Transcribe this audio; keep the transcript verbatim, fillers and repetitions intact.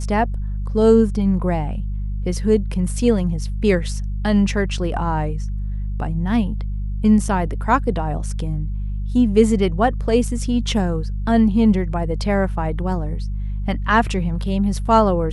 step clothed in gray, his hood concealing his fierce, unchurchly eyes. By night, inside the crocodile skin, he visited what places he chose, unhindered by the terrified dwellers, and after him came his followers